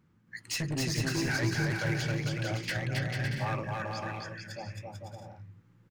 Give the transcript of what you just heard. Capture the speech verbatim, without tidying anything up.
Activities include hiking, biking, dog training, and model models.